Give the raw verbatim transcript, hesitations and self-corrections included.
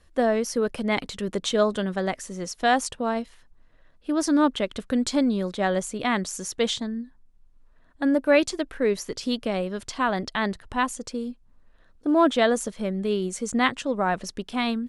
those who were connected with the children of Alexis's first wife, he was an object of continual jealousy and suspicion. And the greater the proofs that he gave of talent and capacity, the more jealous of him these his natural rivals became.